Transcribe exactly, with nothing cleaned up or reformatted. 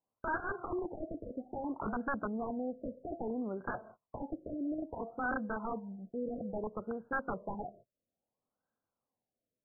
पाकिस्तान में कहते पाकिस्तान अभी तो दुनिया में सबसे करीन मुल्क है। पाकिस्तान में फॉस्फोरस बहुत बड़े फकीर से सकता है।